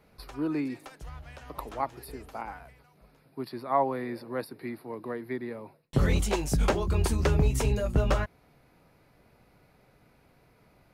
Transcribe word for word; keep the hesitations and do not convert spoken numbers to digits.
It's really a cooperative vibe, which is always a recipe for a great video. Greetings, welcome to the meeting of the mind.